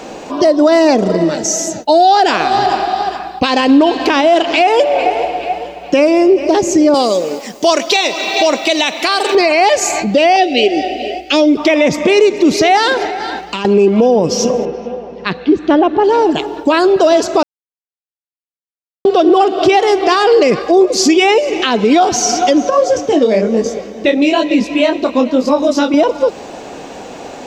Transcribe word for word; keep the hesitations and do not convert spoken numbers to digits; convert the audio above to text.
te duermas. Ora para no caer en tentación. ¿Por qué? Porque la carne es débil, aunque el espíritu sea animoso. Aquí está la palabra. ¿Cuándo es cuando no quieres darle un cien a Dios? Entonces te duermes, te miras despierto con tus ojos abiertos.